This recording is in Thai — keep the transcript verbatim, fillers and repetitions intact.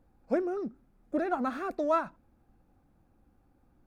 เฮ้ยมึงกูได้หนอนมาห้าตัว